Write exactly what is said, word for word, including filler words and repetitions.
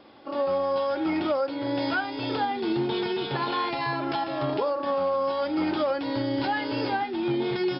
Roni roni roni roni salayam. Roni roni roni roni